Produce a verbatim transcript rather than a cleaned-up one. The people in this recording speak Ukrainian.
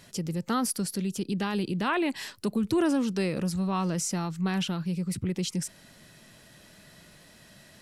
дев'ятнадцятого століття і далі, і далі, то культура завжди розвивалася в межах якихось політичних